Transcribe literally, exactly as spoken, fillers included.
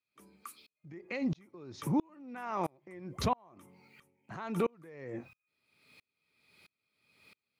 the N G Os who now in turn handle the